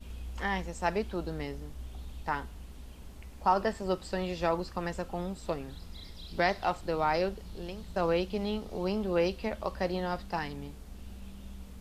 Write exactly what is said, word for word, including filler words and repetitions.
Ai, você sabe tudo mesmo. Tá. Qual dessas opções de jogos começa com um sonho? Breath of the Wild, Link's Awakening, Wind Waker, Ocarina of Time?